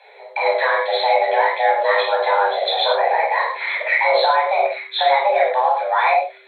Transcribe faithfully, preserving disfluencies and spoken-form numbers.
and trying to say the director of national intelligence or somebody like that. And so I think, so I think they're both right.